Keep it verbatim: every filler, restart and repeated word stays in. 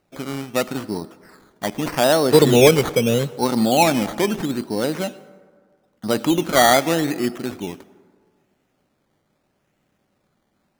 vai para o esgoto. Aqui em Israel... Hormônios esse, também. Hormônios, todo tipo de coisa, vai tudo para a água e, e para o esgoto.